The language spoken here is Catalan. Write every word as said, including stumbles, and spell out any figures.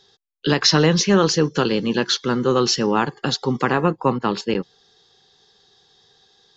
L'excel·lència del seu talent i l'esplendor del seu art es comparava com dels déus.